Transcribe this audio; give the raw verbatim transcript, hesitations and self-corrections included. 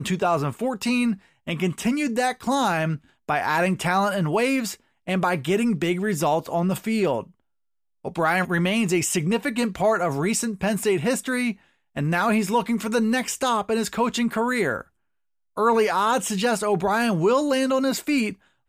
in two thousand fourteen and continued that climb by adding talent in waves and by getting big results on the field. O'Brien remains a significant part of recent Penn State history, and now he's looking for the next stop in his coaching career. Early odds suggest O'Brien will land on his feet